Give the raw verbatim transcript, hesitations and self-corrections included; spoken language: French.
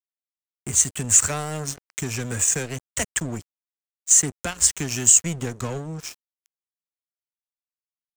Et c'est une phrase que je me ferai tatouer. C'est parce que je suis de gauche